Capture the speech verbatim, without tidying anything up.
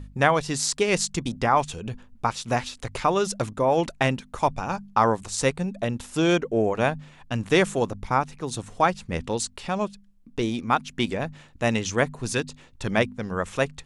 Now it is scarce to be doubted but that the colours of gold and copper are of the second and third order, and therefore the particles of white metals cannot be much bigger than is requisite to make them reflect